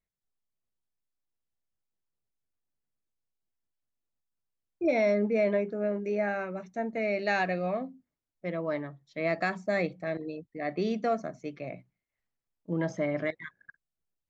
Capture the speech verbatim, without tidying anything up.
Bien, bien, hoy tuve un día bastante largo, pero bueno, llegué a casa y están mis gatitos, así que uno se relaja.